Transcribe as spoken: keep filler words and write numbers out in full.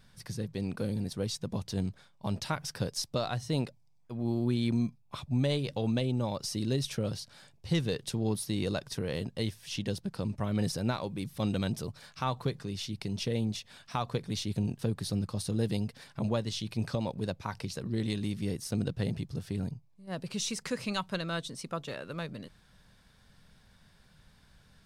because they've been going in this race to the bottom on tax cuts. But I think we may or may not see Liz Truss pivot towards the electorate if she does become Prime Minister, and that will be fundamental. How quickly she can change, how quickly she can focus on the cost of living, and whether she can come up with a package that really alleviates some of the pain people are feeling. Yeah, because she's cooking up an emergency budget at the moment.